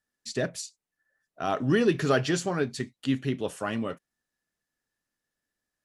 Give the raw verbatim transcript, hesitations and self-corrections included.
steps, uh, really, because I just wanted to give people a framework.